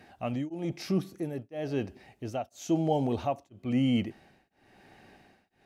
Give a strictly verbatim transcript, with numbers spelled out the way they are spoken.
And the only truth in a desert is that someone will have to bleed.